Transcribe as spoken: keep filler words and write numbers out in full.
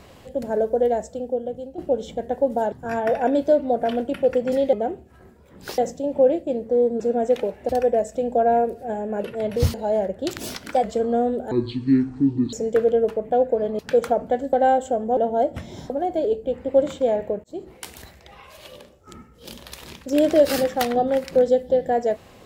একটু ভালো করে ডাস্টিং করলে কিন্তু পরিষ্কারটা খুব ভালো। আর আমি তো মোটামুটি প্রতিদিনই দিলাম ডাস্টিং করি, কিন্তু মাঝে মাঝে করতে হবে, ডাস্টিং করা ডিপ হয় আর কি, যার জন্য ড্রেসিং টেবিলের ওপরটাও করে নিই। তো সবটাই করা সম্ভব হয় মানে তাই একটু একটু করে শেয়ার করছি। যেহেতু এখানে সঙ্গমের প্রজেক্টের কাজ